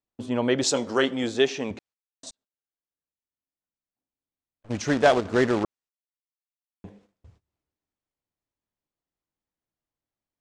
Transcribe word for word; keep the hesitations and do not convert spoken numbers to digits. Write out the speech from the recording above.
you know, maybe some great musician comes. We treat that with greater